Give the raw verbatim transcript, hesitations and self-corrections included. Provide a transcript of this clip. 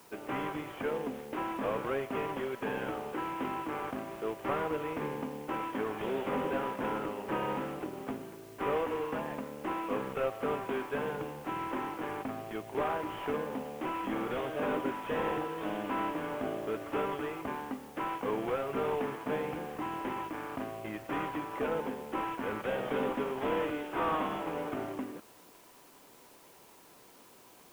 The T V shows are breaking you down, so finally you're moving downtown. Total lack of self-confidence, you're quite sure you don't have a chance. But suddenly a well-known face, he sees you coming and then turns away.